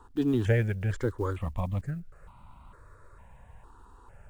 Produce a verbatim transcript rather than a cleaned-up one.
Didn't you say the district was Republican?